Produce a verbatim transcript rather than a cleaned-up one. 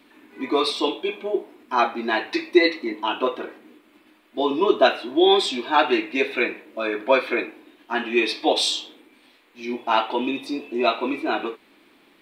Because some people have been addicted in adultery. But know that once you have a girlfriend or a boyfriend and you are a spouse, you are committing you are committing adultery.